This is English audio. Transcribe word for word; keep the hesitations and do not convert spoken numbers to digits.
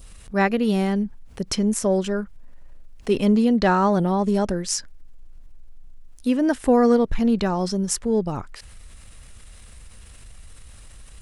Raggedy Ann, the Tin Soldier, the Indian Doll, and all the others. Even the four little penny dolls in the spool box.